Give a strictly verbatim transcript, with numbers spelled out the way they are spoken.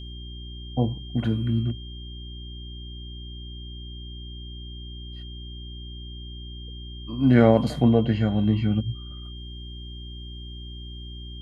Oh, gute Miene. Ja, das wundert dich aber nicht, oder?